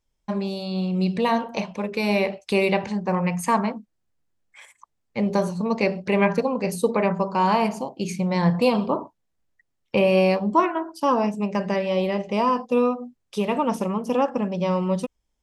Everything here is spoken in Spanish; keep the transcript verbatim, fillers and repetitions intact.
mi, mi plan es porque quiero ir a presentar un examen. Entonces, como que primero estoy como que súper enfocada a eso y si me da tiempo, eh, bueno, sabes, me encantaría ir al teatro. Quiero conocer Montserrat, pero me llama mucho